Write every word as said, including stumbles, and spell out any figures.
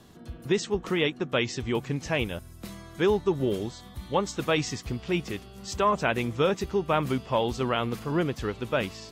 This will create the base of your container. Build the walls. Once the base is completed, start adding vertical bamboo poles around the perimeter of the base.